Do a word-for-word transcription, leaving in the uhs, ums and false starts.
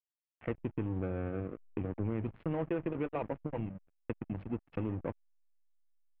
حته ال- الهجوميه دي، خصوصا ان هو كده كده بيلعب اصلا حته مصيدة التسلل.